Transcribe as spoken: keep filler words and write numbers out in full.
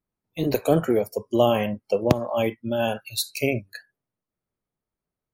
In the country of the blind, the one-eyed man is king.